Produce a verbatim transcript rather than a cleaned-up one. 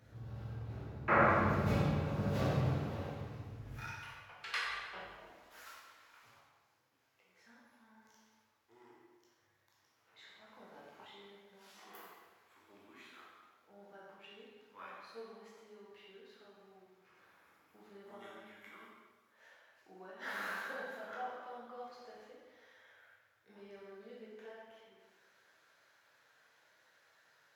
Soit vous restez au pieu, soit vous, vous venez voir. On dirait quelqu'un ? Ouais, enfin pas, pas encore tout à fait, mais au milieu des plaques